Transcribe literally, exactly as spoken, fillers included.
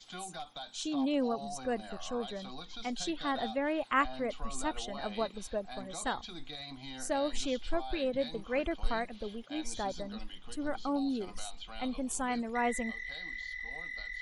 She knew what was good for children, and she had a very accurate perception of what was good for herself. So she appropriated the greater part of the weekly stipend to her own use and consigned the rising